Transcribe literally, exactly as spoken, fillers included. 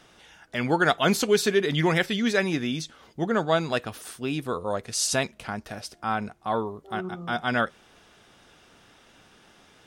And we're going to, unsolicited, and you don't have to use any of these, we're going to run like a flavor or like a scent contest on our on, on our